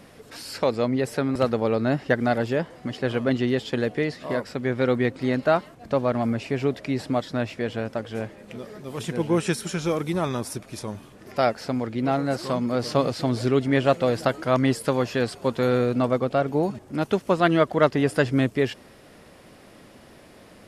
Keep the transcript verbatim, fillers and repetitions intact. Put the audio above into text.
Schodzą, jestem zadowolony jak na razie. Myślę, że będzie jeszcze lepiej, jak sobie wyrobię klienta. Towar mamy świeżutki, smaczne, świeże, także... No, no właśnie po głosie słyszę, że oryginalne oscypki są. Tak, są oryginalne, są, są, są z Ludźmierza, to jest taka miejscowość spod Nowego Targu. No tu w Poznaniu akurat jesteśmy pierwsi.